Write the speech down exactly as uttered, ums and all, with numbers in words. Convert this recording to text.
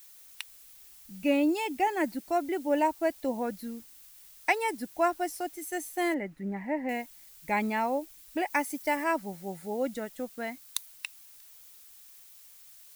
Genye Ghana dukɔ blibo la ƒe toxɔdu. Enye dukɔa ƒe sɔti sesẽ le dunyahehe, ganyawo kple asitsaha vovovowo dzɔtsoƒe.